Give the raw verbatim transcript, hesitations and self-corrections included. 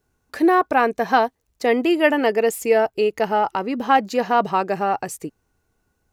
उख्ना प्रान्तः चण्डीगढनगरस्य एकः अविभाज्यः भागः अस्ति।